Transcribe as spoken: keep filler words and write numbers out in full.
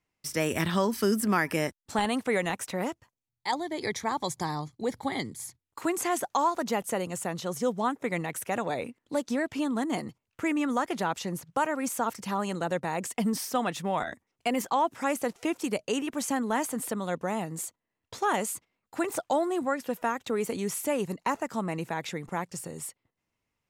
Stay at Whole Foods Market. Planning for your next trip? Elevate your travel style with Quince. Quince has all the jet-setting essentials you'll want for your next getaway, like European linen, premium luggage options, buttery soft Italian leather bags, and so much more. And is all priced at fifty to eighty percent less than similar brands. Plus, Quince only works with factories that use safe and ethical manufacturing practices.